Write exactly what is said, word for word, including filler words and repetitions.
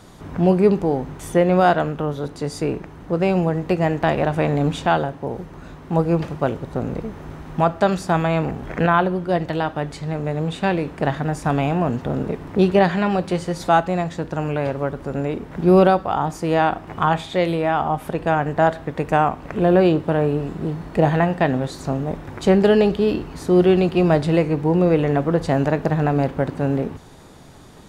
ముగింపు శనివారం రోజు వచ్చేసి ఉదయం ఒంటి గంట ఇరవై నిమిషాలకు ముగింపు పలుకుతుంది. మొత్తం సమయం నాలుగు గంటల పద్దెనిమిది నిమిషాలు ఈ గ్రహణ సమయం ఉంటుంది. ఈ గ్రహణం వచ్చేసి స్వాతి నక్షత్రంలో ఏర్పడుతుంది. యూరప్, ఆసియా, ఆస్ట్రేలియా, ఆఫ్రికా, అంటార్కిటికాలలో ఈ ఈ గ్రహణం కనిపిస్తుంది. చంద్రునికి సూర్యునికి మధ్యలోకి భూమి వెళ్ళినప్పుడు చంద్రగ్రహణం ఏర్పడుతుంది.